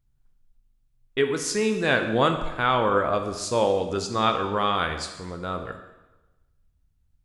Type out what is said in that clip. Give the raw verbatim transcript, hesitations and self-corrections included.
It would seem that one power of the soul does not arise from another.